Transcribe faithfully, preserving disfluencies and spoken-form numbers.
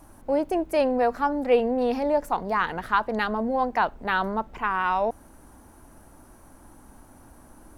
อุ๊ยจริงๆ Welcome Drink มีให้เลือกสองอย่างนะคะเป็นน้ำมะม่วงกับน้ำมะพร้าว